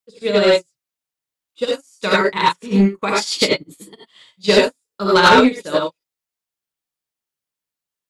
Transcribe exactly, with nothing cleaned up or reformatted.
just realized, just start asking questions. Just allow yourself